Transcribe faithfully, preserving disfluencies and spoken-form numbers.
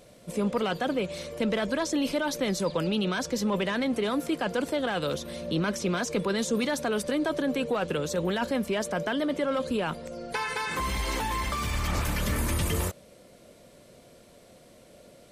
Por la tarde, temperaturas en ligero ascenso con mínimas que se moverán entre once y catorce grados y máximas que pueden subir hasta los treinta o treinta y cuatro, según la Agencia Estatal de Meteorología.